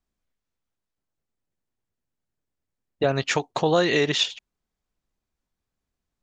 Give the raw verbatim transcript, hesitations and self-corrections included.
Yani çok kolay eriş